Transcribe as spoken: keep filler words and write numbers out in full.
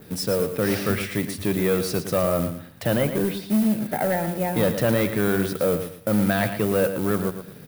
And so thirty-first Street Studios sits on ten acres? Mm-hmm. Around, yeah. Yeah, ten acres of immaculate river